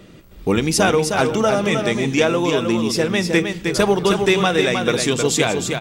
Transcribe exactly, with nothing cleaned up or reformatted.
Polemizaron alturadamente en un diálogo donde inicialmente se abordó el tema de la inversión social.